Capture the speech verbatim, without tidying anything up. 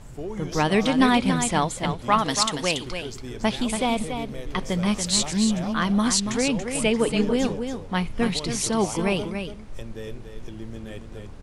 The brother denied himself and promised to wait, but he said, "At the next stream I must drink, say what you will. My thirst is so great."